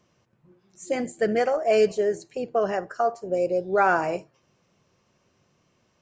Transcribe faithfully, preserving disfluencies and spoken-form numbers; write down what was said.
Since the Middle Ages people have cultivated rye.